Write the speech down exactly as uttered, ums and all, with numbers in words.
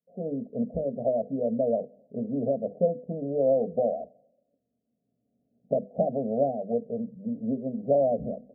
see in ten and a half year male is you have a thirteen-year-old boy that travels around with and you enjoy him.